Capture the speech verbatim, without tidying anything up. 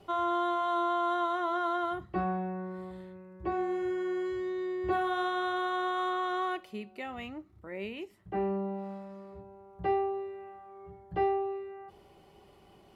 Keep going, breathe.